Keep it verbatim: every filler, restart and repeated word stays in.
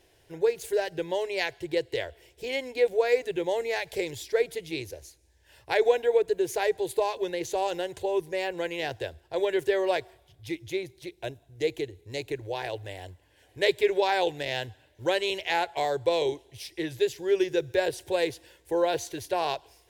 and waits for that demoniac to get there. He didn't give way. The demoniac came straight to Jesus. I wonder what the disciples thought when they saw an unclothed man running at them. I wonder if they were like, G- G- G- a naked, naked wild man, naked wild man running at our boat. Is this really the best place for us to stop?